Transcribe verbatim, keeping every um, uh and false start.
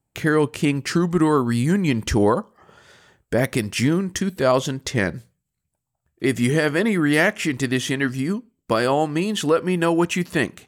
Carole King Troubadour Reunion Tour back in June two thousand ten. If you have any reaction to this interview, by all means, let me know what you think.